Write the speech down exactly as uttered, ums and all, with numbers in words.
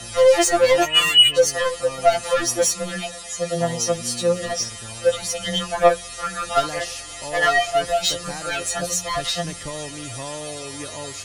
There is a rare occasion discovered by force this morning, civilizing stewardess, producing an import from her mother, allowing ovation with great satisfaction.